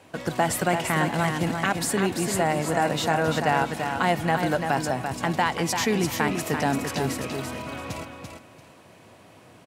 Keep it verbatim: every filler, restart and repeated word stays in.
the best that I can, and I can absolutely say, without a shadow of a doubt, I have never looked better, and that is truly thanks to Dermot Exclusive.